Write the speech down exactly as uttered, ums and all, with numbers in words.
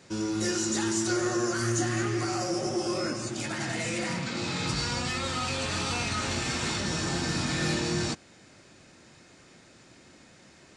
It's just a rock and roll. You better believe it.